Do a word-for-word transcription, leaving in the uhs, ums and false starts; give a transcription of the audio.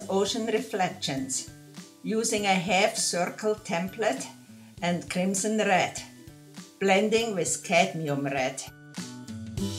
Ocean Reflections using a half circle template and crimson red, blending with cadmium red.